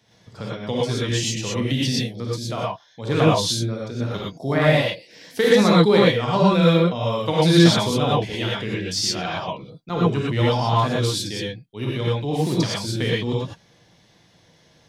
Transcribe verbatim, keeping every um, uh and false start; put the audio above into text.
可能公司的一些需求，因为毕竟我们都知道，某些老师呢真的很贵，非常的贵。然后呢，呃，公司就想说，那我培养一个人起来好了，那我就不用花太多时间，我就不用多付讲师费，多